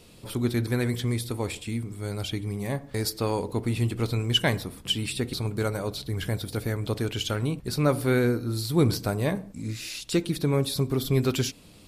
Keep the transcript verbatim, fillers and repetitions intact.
Obsługuje tutaj dwie największe miejscowości w naszej gminie. Jest to około pięćdziesiąt procent mieszkańców, czyli ścieki są odbierane od tych mieszkańców, trafiają do tej oczyszczalni. Jest ona w złym stanie i ścieki w tym momencie są po prostu nie do czyszczenia.